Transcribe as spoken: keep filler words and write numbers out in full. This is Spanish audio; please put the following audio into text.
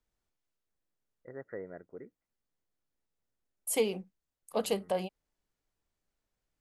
¿Es de Freddie Mercury? Sí, Mm, ochenta y uno.